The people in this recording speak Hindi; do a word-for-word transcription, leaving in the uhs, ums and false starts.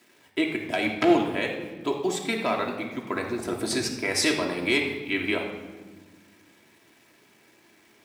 एक डाइपोल है तो उसके कारण इक्विपोटेंशियल सरफेसेस कैसे बनेंगे ये भी आप